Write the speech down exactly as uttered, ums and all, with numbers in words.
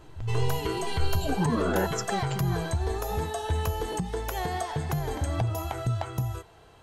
Дурацкое кино.